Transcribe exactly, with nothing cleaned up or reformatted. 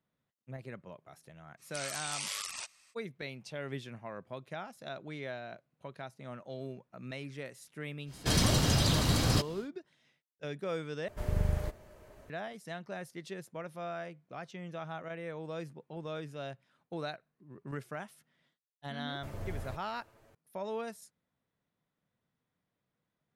Make it a blockbuster night. So um, we've been TerrorVision Horror Podcast. Uh, we are podcasting on all major streaming services across the globe. So go over there today. SoundCloud, Stitcher, Spotify, iTunes, iHeartRadio, all those, all those, uh, all that riffraff, and um, give us a heart. Follow us.